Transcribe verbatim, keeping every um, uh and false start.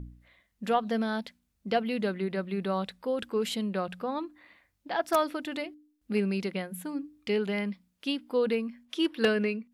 Drop them at w w w dot code quotient dot com. That's all for today. We'll meet again soon. Till then, keep coding, keep learning.